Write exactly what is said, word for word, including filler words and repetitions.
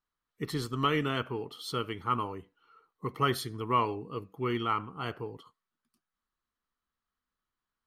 It is the main airport serving Hanoi, replacing the role of Gui Lam Airport.